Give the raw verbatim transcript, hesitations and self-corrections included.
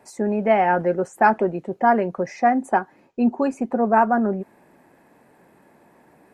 farsi un'idea dello stato di totale incoscienza in cui si trovavano gli